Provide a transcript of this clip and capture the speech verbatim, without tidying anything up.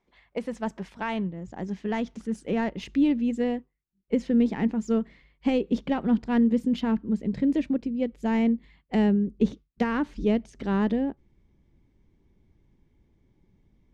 ist es was Befreiendes. Also vielleicht ist es eher Spielwiese, ist für mich einfach so, hey, ich glaube noch dran, Wissenschaft muss intrinsisch motiviert sein. Ähm, ich darf jetzt gerade